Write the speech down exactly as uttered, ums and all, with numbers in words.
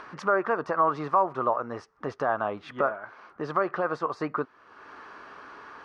It's very clever. Technology's evolved a lot in this, this day and age, yeah. but there's a very clever sort of sequence.